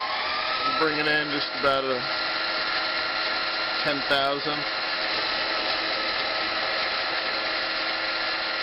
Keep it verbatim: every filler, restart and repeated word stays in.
We're bringing in just about a ten thousand.